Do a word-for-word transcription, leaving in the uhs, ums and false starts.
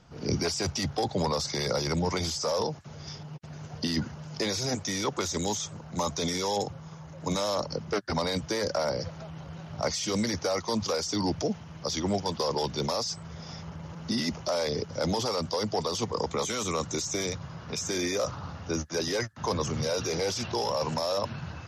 de este tipo, como las que ayer hemos registrado, y en ese sentido pues hemos mantenido una permanente eh, acción militar contra este grupo, así como contra los demás, y eh, hemos adelantado importantes operaciones durante este, este día, desde ayer con las unidades de ejército, armada